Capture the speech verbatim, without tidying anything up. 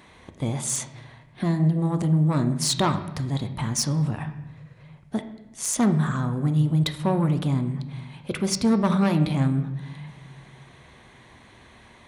This, and more than once stopped to let it pass over. But somehow, when he went forward again, it was still behind him,